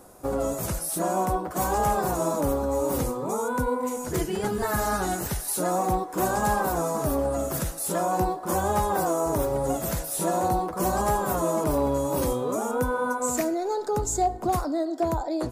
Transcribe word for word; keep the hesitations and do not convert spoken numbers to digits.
so cold. Baby, I'm not so cold, so cold, so cold. Sana ngon kung sếp qua nên gọi đi.